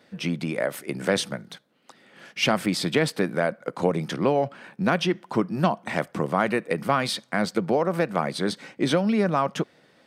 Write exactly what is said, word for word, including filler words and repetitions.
G D F investment. Shafee suggested that, according to law, Najib could not have provided advice as the Board of Advisors is only allowed to